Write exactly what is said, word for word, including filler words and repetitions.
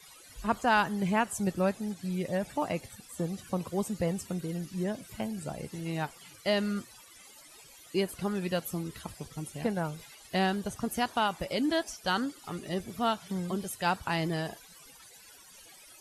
habe da ein Herz mit Leuten, die äh, Voract sind von großen Bands, von denen ihr Fan seid. Ja. Ähm, jetzt kommen wir wieder zum Kraftklub-Konzert. Genau. Ähm, das Konzert war beendet dann am Elbufer mhm. und es gab eine